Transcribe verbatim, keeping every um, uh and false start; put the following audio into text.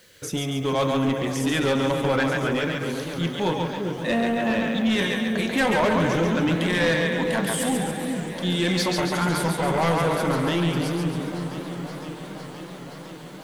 assim, do lado do N P C, do lado da floresta maneira. E, pô, é, e aí tem a lore do jogo também, que é, pô, que é absurdo. Que é missão pra cá, missão pra lá, os relacionamentos.